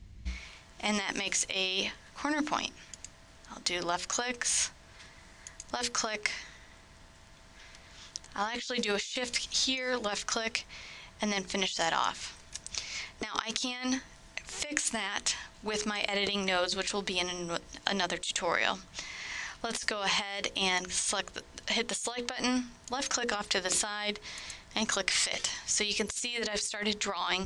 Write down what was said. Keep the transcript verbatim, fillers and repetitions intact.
and that makes a corner point. I'll do left clicks, left click. I'll actually do a shift here, left click, and then finish that off. Now I can fix that with my editing nodes, which will be in an, another tutorial. Let's go ahead and select the, hit the select button, left click off to the side, and click fit. So you can see that I've started drawing